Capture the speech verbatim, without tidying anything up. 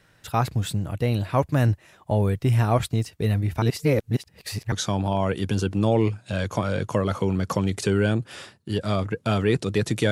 Rasmussen og Daniel Hauptmann, og det her afsnit vender vi faktisk som har i princip noll eh, korrelation med konjunkturen i övr- övrigt, och det tycker jag